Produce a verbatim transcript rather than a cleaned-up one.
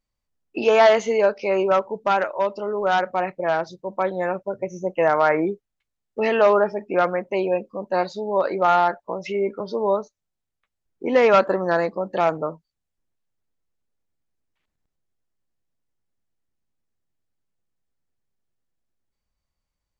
y ella decidió que iba a ocupar otro lugar para esperar a sus compañeros porque si se quedaba ahí, pues el logro efectivamente iba a encontrar su voz, iba a coincidir con su voz y le iba a terminar encontrando.